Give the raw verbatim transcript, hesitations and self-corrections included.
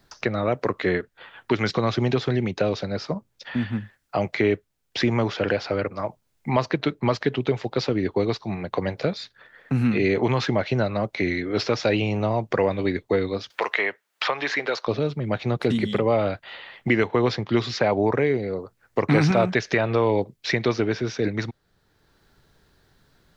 que nada porque pues mis conocimientos son limitados en eso, Ujú. aunque sí me gustaría saber, ¿no? Más que tú, más que tú te enfocas a videojuegos como me comentas, Ujú. eh, uno se imagina, ¿no? Que estás ahí, ¿no? Probando videojuegos, porque son distintas cosas. Me imagino que el que Sí. prueba videojuegos incluso se aburre, o- porque está Ujú. testeando cientos de veces el mismo.